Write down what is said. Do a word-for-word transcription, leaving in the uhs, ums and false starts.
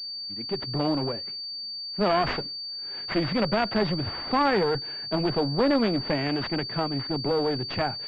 It gets blown away. Isn't that awesome? So he's going to baptize you with fire, and with a winnowing fan is going to come, and he's going to blow away the chaff.